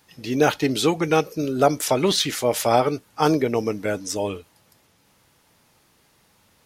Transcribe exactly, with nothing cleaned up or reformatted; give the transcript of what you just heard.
die nach dem sogenannten Lamfalussy-Verfahren angenommen werden soll.